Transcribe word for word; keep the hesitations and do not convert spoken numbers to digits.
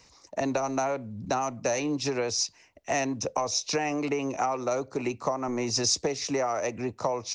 and are now, now dangerous and are strangling our local economies, especially our agriculture.